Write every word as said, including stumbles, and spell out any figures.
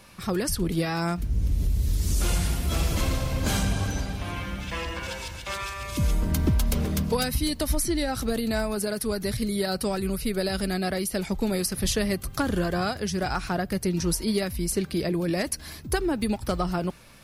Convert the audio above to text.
حول سوريا. وفي تفاصيل أخبارنا، وزارة الداخلية تعلن في بلاغ أن رئيس الحكومة يوسف الشاهد قرر إجراء حركة جزئية في سلك الولاة تم بمقتضاها